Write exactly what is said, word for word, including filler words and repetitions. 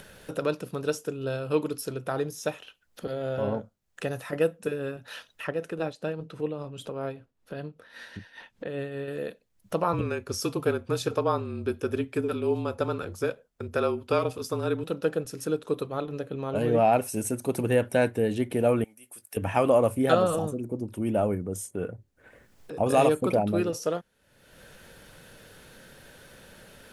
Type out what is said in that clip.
اتقبلت في مدرسة الهوجرتس للتعليم السحر، اه. فكانت حاجات حاجات كده عشتها من الطفولة مش طبيعية، فاهم؟ آه، طبعا قصته كانت ماشية طبعا بالتدريج كده، اللي هم تمن أجزاء. انت لو تعرف أصلا هاري بوتر ده كان سلسلة كتب، هل عندك المعلومة ايوه دي؟ عارف سلسله كتب اللي هي بتاعت جي كي راولينج دي، كنت بحاول اقرا فيها اه بس حسيت اه. الكتب طويله قوي. بس عاوز هي اعرف فكره كتب عنها طويلة دي. الصراحة.